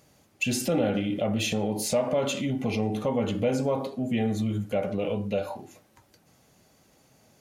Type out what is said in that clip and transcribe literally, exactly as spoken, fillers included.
"Przystanęli, aby się odsapać i uporządkować bezład uwięzłych w gardle oddechów."